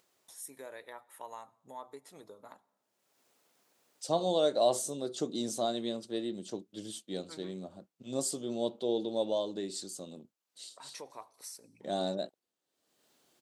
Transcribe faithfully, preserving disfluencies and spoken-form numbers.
sigara yak falan muhabbeti mi döner? Tam olarak aslında çok insani bir yanıt vereyim mi? Çok dürüst bir yanıt Hı hı. vereyim mi? Nasıl bir modda olduğuma bağlı değişir sanırım. Ah, çok haklısın. Yani